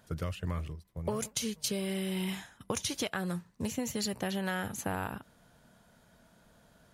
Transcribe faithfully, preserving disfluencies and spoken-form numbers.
za ďalšie manželstvo. Ne? Určite, určite áno. Myslím si, že tá žena sa